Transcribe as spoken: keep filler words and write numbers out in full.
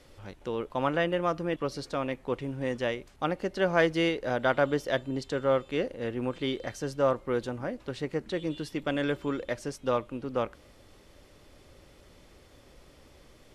হয়। তো কমান্ড লাইনের মাধ্যমে প্রসেসটা অনেক কঠিন হয়ে যায়। অনেক ক্ষেত্রে হয় যে ডাটাবেস অ্যাডমিনিস্ট্রেটরকে রিমোটলি অ্যাক্সেস দেওয়ার প্রয়োজন হয়, তো সেক্ষেত্রে কিন্তু সিপ্যানেলের ফুল অ্যাক্সেস দেওয়ার কিন্তু দরকার।